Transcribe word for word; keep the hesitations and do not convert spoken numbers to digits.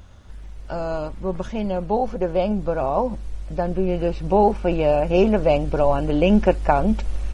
Uh, we beginnen boven de wenkbrauw. Dan doe je dus boven je hele wenkbrauw aan de linkerkant